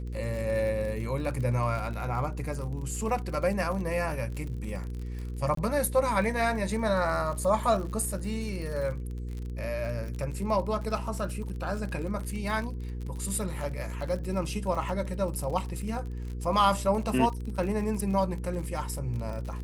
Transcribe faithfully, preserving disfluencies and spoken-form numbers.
آه يقول لك ده انا انا عملت كذا، والصوره بتبقى باينه قوي ان هي كذب يعني. فربنا يسترها علينا يعني يا جيم. انا بصراحه القصه دي آه آه كان في موضوع كده حصل فيه كنت عايز اكلمك فيه يعني بخصوص الحاجات دي. انا مشيت ورا حاجه كده واتسوحت فيها، فما اعرفش لو انت مم. فاضي خلينا ننزل نقعد نتكلم فيها احسن آه، تحت.